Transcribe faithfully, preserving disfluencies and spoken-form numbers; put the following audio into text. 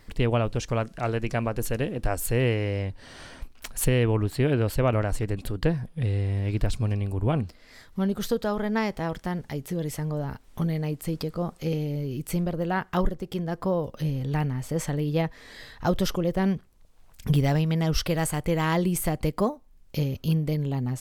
urte igual autoeskola aldetikan batez ere, eta ze, ze evoluzio edo ze balorazio egiten zute e, egitasmonen inguruan. Bueno, nik uste dut aurrena eta hortan Aitziber izango da honen aitzeiteko e, itzein berdela aurretik indako e, lanaz, ez? Alegia autoeskoletan gidabaimena euskeraz atera ahal izateko e, inden lanaz.